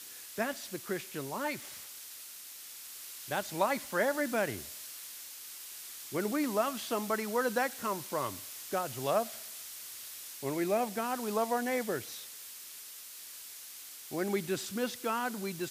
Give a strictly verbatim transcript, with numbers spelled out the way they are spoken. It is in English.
That's the Christian life. That's life for everybody. When we love somebody, where did that come from? God's love. When we love God, we love our neighbors. When we dismiss God, we dismiss